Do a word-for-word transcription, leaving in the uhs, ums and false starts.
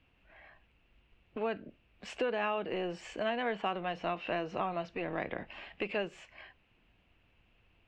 what stood out is, and I never thought of myself as, oh, I must be a writer, because